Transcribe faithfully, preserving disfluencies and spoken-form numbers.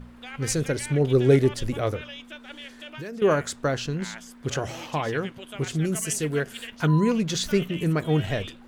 in the sense that it's more related to the other. Then there are expressions which are higher, which means to say where I'm really just thinking in my own head.